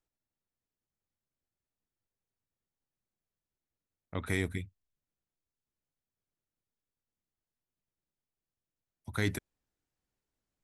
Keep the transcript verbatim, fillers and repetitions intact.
Ok, ok, ok.